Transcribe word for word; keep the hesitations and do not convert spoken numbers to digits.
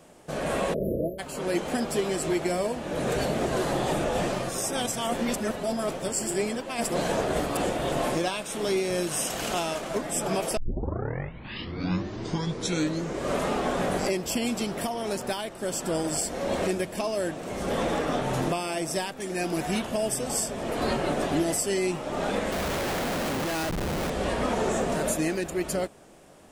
We're actually printing as we go. This is the end of pasta. It actually is, uh, oops, I'm upside. Printing. And changing colorless dye crystals into colored by zapping them with heat pulses. And you'll see that that's the image we took.